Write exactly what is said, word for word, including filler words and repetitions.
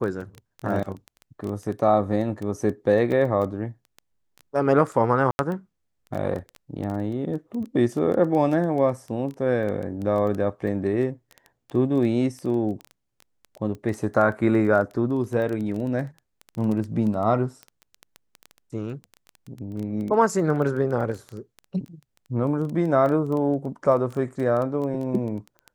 coisa. É, É, o que você tá vendo, o que você pega é errado, viu? da melhor forma, né, Walter? É, e aí tudo isso é bom, né? O assunto é da hora de aprender. Tudo isso, quando o P C tá aqui ligado, tudo zero e um, né? Números binários. Sim. E Como assim números binários? números binários, o computador foi criado em